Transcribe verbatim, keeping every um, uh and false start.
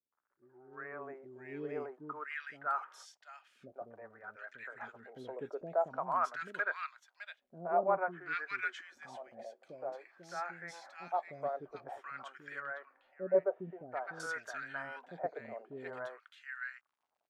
really, really, really good, good stuff. stuff. Not that every other episode hasn't been full of good stuff. Come on, let's admit it. Let's admit it. Uh, why don't I choose this week's content? So, starting up front with the Kira. Ever since I heard that name, Pepperton Kira,